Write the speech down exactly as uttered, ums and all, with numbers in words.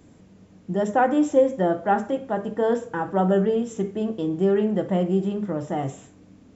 the study says the plastic particles are probably seeping in during the packaging process